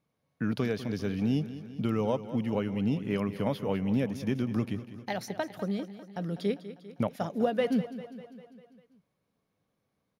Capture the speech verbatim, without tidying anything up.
l'autorisation des États-Unis, de l'Europe ou du Royaume-Uni, et en l'occurrence, le Royaume-Uni a décidé de bloquer. Alors, c'est pas le premier à bloquer. Non. Enfin, ou à mettre...